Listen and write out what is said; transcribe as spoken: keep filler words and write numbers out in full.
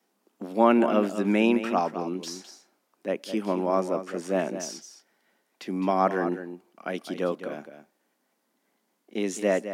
one of the main problems that Kihon Waza presents to modern Aikidoka is that